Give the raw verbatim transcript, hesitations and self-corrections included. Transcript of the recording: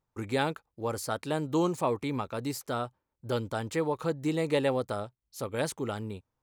भुरग्यांक वर्सांतल्यान दोन फावटीं म्हाका दिसता दंताचें वखद दिलें गेलें वता, सगळ्या स्कुलांनी.